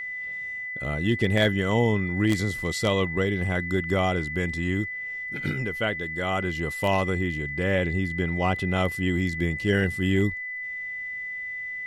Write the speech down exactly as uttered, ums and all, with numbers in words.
Uh, you can have your own reasons for celebrating how good God has been to you. The fact that God is your father, he's your dad, and he's been watching out for you. He's been caring for you.